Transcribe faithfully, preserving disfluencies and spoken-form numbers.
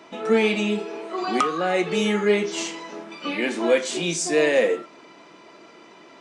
Pretty, will I be rich? Here's what she said.